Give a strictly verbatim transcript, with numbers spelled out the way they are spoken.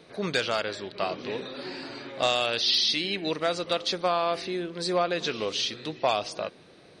cum deja rezultatul uh, și urmează doar ce va fi în ziua alegerilor și după asta